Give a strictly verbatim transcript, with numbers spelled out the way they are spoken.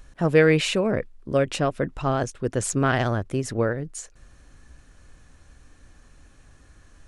How very short! Lord Chelford paused with a smile at these words.